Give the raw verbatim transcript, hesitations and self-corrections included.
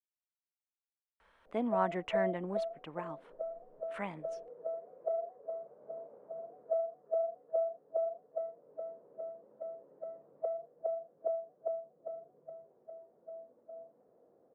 Then Roger turned and whispered to Ralph, "Friends."